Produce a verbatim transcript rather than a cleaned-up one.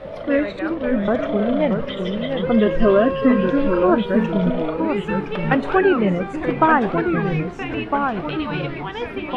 There we go. From the collection to the and twenty minutes to buy. twenty minutes to buy. Anyway, if you want to see